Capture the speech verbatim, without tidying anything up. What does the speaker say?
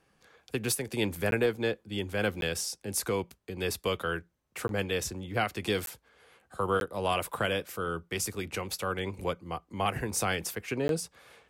I just think the inventiveness, the inventiveness and scope in this book are tremendous, and you have to give Herbert a lot of credit for basically jumpstarting what mo- modern science fiction is.